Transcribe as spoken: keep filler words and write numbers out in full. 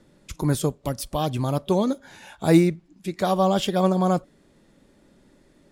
começou a participar de maratona, aí ficava lá, chegava na maratona,